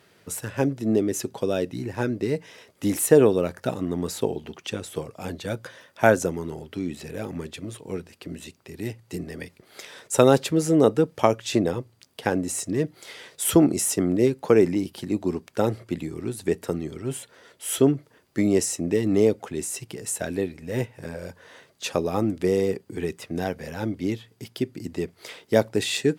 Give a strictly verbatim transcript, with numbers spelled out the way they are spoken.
Hem dinlemesi kolay değil hem de dilsel olarak da anlaması oldukça zor. Ancak her zaman olduğu üzere amacımız oradaki müzikleri dinlemek. Sanatçımızın adı Park Jin-a. Kendisini Sum isimli Koreli ikili gruptan biliyoruz ve tanıyoruz. Sum bünyesinde neoklasik eserler ile e, çalan ve üretimler veren bir ekip idi. Yaklaşık